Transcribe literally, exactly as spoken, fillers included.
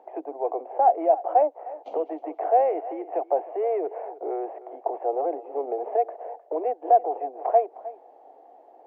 de loi comme ça, et après, dans des décrets, essayer de faire passer euh, ce qui concernerait les unions de même sexe. On est là dans une vraie